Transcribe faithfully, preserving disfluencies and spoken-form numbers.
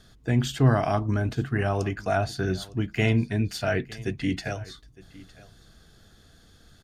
Thanks to our augmented reality glasses, we gain insight to the details.